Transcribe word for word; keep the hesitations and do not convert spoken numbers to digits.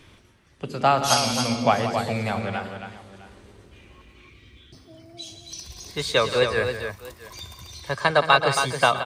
不知道他能不能拐一只公鸟回来。是小鸽子，他看到八个西草。